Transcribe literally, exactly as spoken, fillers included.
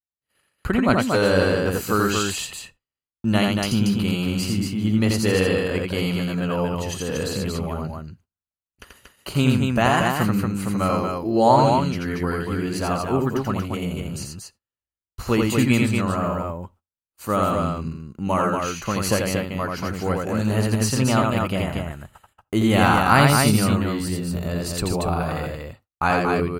pretty, pretty much, much the, the first nineteen games. He, he missed a, a game in the middle, just a singular one. Came, Came back from, from, from a long injury where he was out over twenty games. Played two games in a row from March twenty-second, March twenty-fourth, and then has been sitting out again. Yeah, I see no reason as to why I would